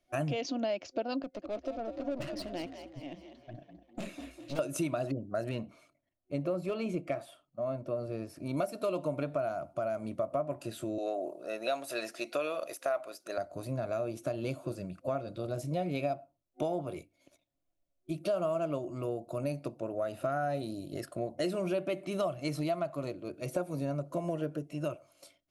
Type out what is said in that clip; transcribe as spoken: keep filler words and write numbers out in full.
Que es una ex, perdón que te corto, pero qué bueno que es una ex. No, sí, más bien, más bien. Entonces yo le hice caso, ¿no? Entonces, y más que todo lo compré para, para mi papá porque su, eh, digamos, el escritorio está pues de la cocina al lado y está lejos de mi cuarto, entonces la señal llega pobre. Y claro, ahora lo, lo conecto por Wi-Fi y es como, es un repetidor, eso ya me acordé, lo- está funcionando como repetidor.